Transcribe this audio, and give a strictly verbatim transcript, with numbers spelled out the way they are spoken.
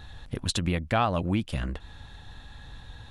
It was to be a gala weekend.